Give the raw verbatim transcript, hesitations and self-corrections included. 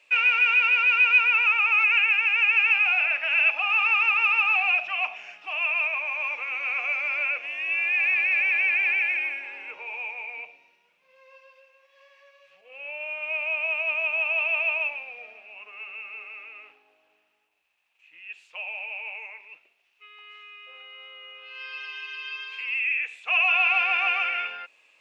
Chi son?